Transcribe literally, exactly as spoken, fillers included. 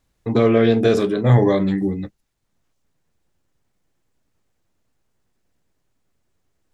Un doble bien de eso, yo no he jugado ninguno.